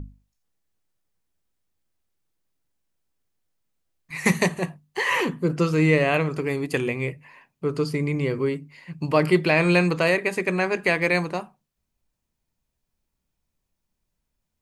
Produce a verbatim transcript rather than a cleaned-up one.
फिर तो सही है यार, फिर तो कहीं भी चल लेंगे। फिर तो सीन ही नहीं है कोई। बाकी प्लान व्लान बता यार, कैसे करना है, फिर क्या करें बता।